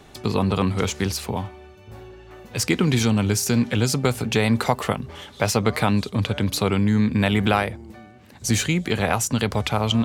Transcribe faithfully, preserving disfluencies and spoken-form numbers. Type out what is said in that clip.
besonderen Hörspiels vor. Es geht um die Journalistin Elizabeth Jane Cochran, besser bekannt unter dem Pseudonym Nellie Bly. Sie schrieb ihre ersten Reportagen